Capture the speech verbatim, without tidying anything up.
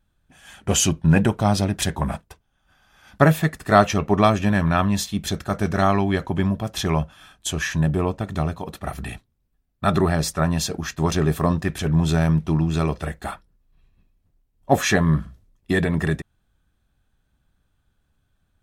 Dosud nedokázali překonat. Prefekt kráčel po dlážděném náměstí před katedrálou, jako by mu patřilo, což nebylo tak daleko od pravdy. Na druhé straně se už tvořily fronty před muzeem Toulouse-Lautreka. Ovšem, jeden kritik